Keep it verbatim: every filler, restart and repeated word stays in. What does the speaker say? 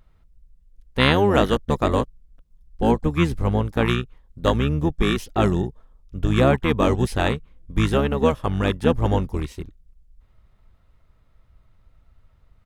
তেওঁৰ ৰাজত্বকালত পৰ্তুগীজ ভ্ৰমণকাৰী ডমিংগো পেইছ আৰু ডুয়াৰ্টে বাৰ্বোছাই বিজয়নগৰ সাম্ৰাজ্য ভ্ৰমণ কৰিছিল।